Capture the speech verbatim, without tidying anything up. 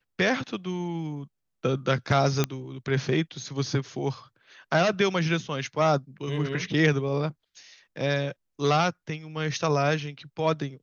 perto do, da, da casa do, do prefeito, se você for. Aí ela deu umas direções, tipo, ah, duas ruas pra Uhum. esquerda, blá blá blá. É, lá tem uma estalagem que podem